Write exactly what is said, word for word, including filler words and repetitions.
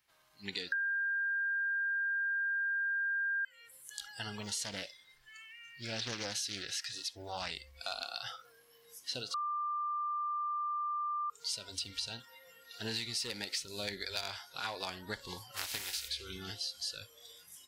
I'm gonna go and I'm gonna set it. You guys won't be able to see this because it's white. Uh, set it to seventeen percent, and as you can see, it makes the logo, the, the outline ripple. And I think this looks really nice. So